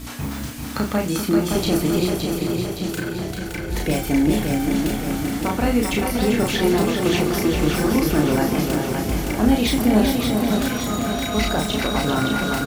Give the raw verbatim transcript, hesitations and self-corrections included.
Попадись мне сейчас в пятом мире, поправив чуть съехавшие на восточку снежный хвост на голове, она решительно спускаться по плану.